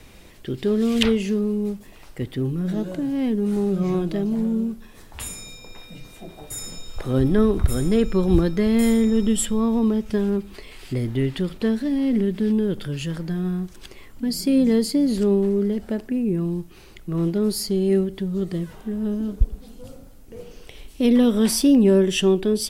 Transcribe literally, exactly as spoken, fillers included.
Tout au long des jours, que tout me rappelle mon grand amour. Prenons, prenez pour modèle du soir au matin les deux tourterelles de notre jardin. Voici la saison où les papillons vont danser autour des fleurs. Et le rossignol chante ainsi.